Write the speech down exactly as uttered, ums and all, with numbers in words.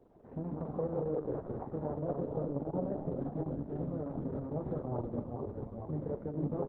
mentre